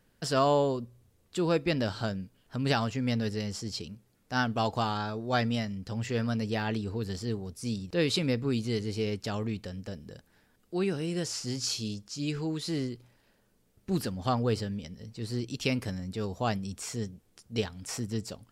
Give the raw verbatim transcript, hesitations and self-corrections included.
那时候就会变得很很不想要去面对这件事情。当然包括外面同学们的压力，或者是我自己对于性别不一致的这些焦虑等等的。我有一个时期几乎是不怎么换卫生棉的，就是一天可能就换一次两次这种。